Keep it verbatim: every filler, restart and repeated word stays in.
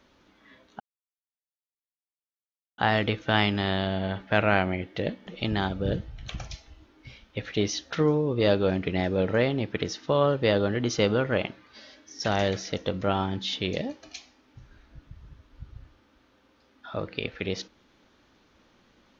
I define a parameter enable. If it is true, we are going to enable rain. If it is false, we are going to disable rain. So I'll set a branch here. Okay, if it is